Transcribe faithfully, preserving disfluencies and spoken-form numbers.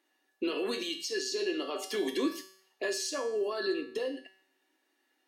neɣ wid yettazzalen ɣef tugdut, ass-a uɣalen ddan